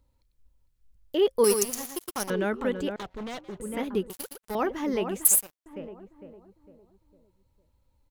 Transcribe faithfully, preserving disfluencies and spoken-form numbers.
এই ঐতিহাসিক খননৰ প্ৰতি আপোনাৰ উৎসাহ দেখি বৰ ভাল লাগিছে!